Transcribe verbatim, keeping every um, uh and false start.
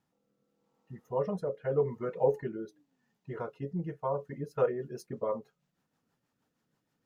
Die Forschungsabteilung wird aufgelöst, die Raketengefahr für Israel ist gebannt.